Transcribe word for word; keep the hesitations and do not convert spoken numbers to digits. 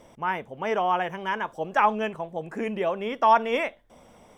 ไม่ผมไม่รออะไรทั้งนั้นอ่ะผมจะเอาเงินของผมคืนเดี๋ยวนี้ตอนนี้